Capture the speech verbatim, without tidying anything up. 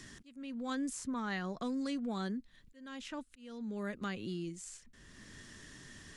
Give me one smile, only one, then I shall feel more at my ease.